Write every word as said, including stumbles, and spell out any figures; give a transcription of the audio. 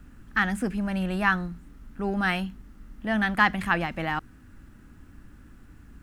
อ่านหนังสือพิมพ์มณีหรือยังรู้ไหมเรื่องนั้นกลายเป็นข่าวใหญ่ไปแล้ว